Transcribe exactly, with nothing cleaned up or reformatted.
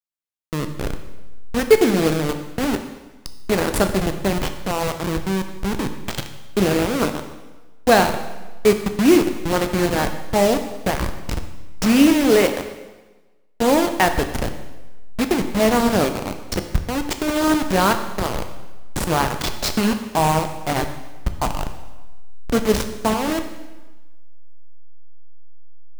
we're giving you a new thing. You know, something that things fall on you know, no. Well, if you want to hear that whole fact, relive, full episode, you can head on over to patreon.com slash T R F pod. For this five